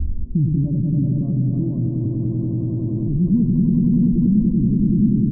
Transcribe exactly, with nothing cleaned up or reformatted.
Since you let us in the garden door.